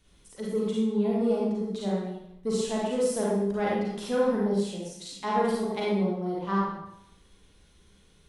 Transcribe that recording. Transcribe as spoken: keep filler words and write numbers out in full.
As they drew near the end of the journey, this treacherous servant threatened to kill her mistress if she ever told anyone what had happened.